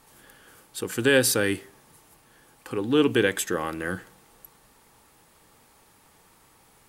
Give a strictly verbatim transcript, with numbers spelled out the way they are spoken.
So for this, I put a little bit extra on there.